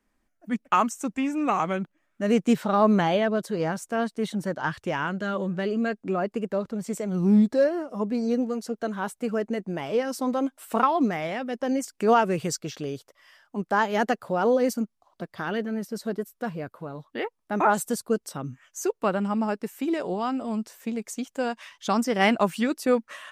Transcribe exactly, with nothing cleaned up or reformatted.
Wie kamst du zu diesem Namen? Na, die, die Frau Meier war zuerst da, die ist schon seit acht Jahren da. Und weil immer Leute gedacht haben, es ist ein Rüde, habe ich irgendwann gesagt, dann heißt die halt nicht Meier, sondern Frau Meier, weil dann ist klar, welches Geschlecht. Und da er der Karl ist und der Karl, dann ist das halt jetzt der Herr Karl. Ja, dann passt. passt das gut zusammen. Super, dann haben wir heute viele Ohren und viele Gesichter. Schauen Sie rein auf YouTube